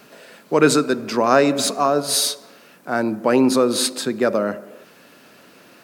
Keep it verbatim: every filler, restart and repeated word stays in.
What is it that drives us and binds us together?